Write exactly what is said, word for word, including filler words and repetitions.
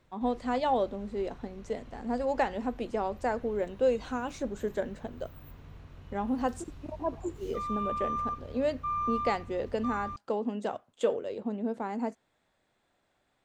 然后他要的东西也很简单，他就我感觉他比较在乎人对他是不是真诚的，然后他自己他自己也是那么真诚的，因为你感觉跟他沟通久久了以后，你会发现他